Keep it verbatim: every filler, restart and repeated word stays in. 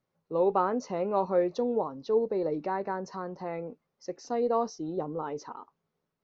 老闆請我去中環租庇利街間餐廳食西多士飲奶茶